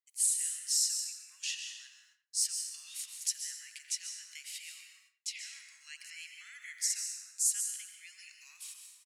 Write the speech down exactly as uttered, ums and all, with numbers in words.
It sounds so emotional and so awful to them. I can tell that they feel terrible, like they murdered someone, something really awful.